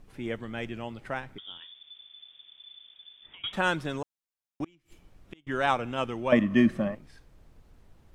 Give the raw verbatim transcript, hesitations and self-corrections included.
if he ever made it on the track. Times in life we figure out another way to do things.